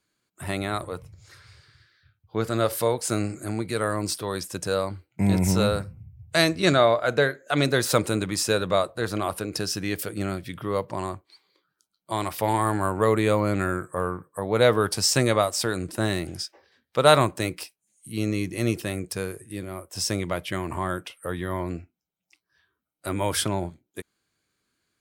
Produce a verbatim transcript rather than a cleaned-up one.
hang out with with enough folks, and, and we get our own stories to tell. Mm-hmm. It's uh, and you know, there. I mean, there's something to be said about there's an authenticity if you know if you grew up on a on a farm or rodeoing or or or whatever to sing about certain things. But I don't think you need anything to you know to sing about your own heart or your own emotional.